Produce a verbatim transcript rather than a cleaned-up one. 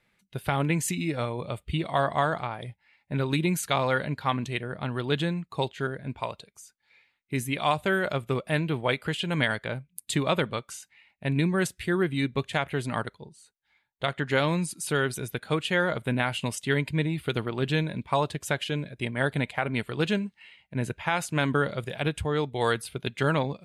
the founding C E O of P R R I, and a leading scholar and commentator on religion, culture, and politics. He's the author of The End of White Christian America, two other books, and numerous peer-reviewed book chapters and articles. Doctor Jones serves as the co-chair of the National Steering Committee for the Religion and Politics section at the American Academy of Religion, and is a past member of the editorial boards for the Journal